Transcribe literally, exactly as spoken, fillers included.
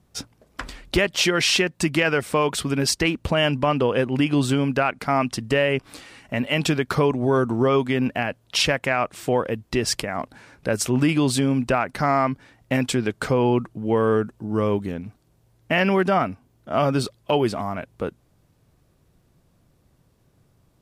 Get your shit together, folks, with an estate plan bundle at LegalZoom dot com today and enter the code word Rogan at checkout for a discount. That's LegalZoom dot com. Enter the code word Rogan. And we're done. Uh, there's always on it, but